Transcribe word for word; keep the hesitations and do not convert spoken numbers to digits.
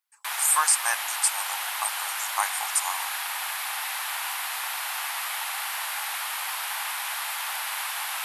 We first met each other under the Eiffel Tower.